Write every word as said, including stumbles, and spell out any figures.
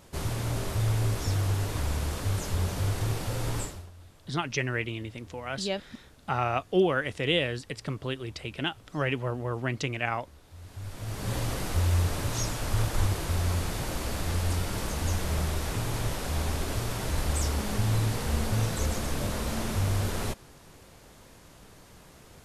It's not generating anything for us. Yep. Uh, or if it is, it's completely taken up, right? We're, we're renting it out.